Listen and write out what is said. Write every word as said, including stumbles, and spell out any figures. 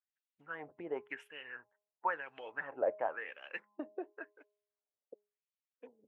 no impide que usted pueda mover la cadera.